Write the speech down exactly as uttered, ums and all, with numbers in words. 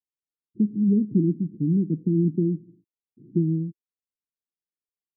其实有可能是从那个当中说